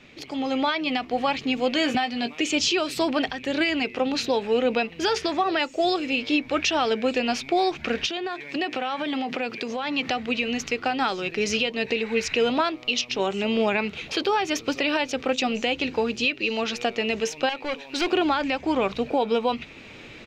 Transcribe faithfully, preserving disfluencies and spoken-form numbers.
В Київському лимані на поверхні води знайдено тисячі особин атерини, промислової риби. За словами екологів, які почали бити на сполох, причина в неправильному проєктуванні та будівництві каналу, який з'єднує Телігульський лиман із Чорним морем. Ситуація спостерігається протягом декількох діб і може стати небезпекою, зокрема для курорту Коблево.